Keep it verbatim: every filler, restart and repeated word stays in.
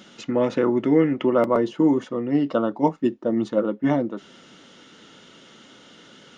Ma see udun tulevais suus on õigele kohvitamisele pühendatud.